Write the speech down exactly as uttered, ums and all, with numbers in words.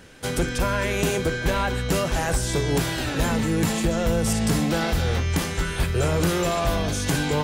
The time, but not the hassle. Now you're just another lover lost.